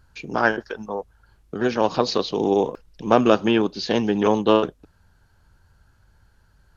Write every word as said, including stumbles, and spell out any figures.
نعرف انه رجعوا خصصوا مبلغ مية وتسعين مليون دولار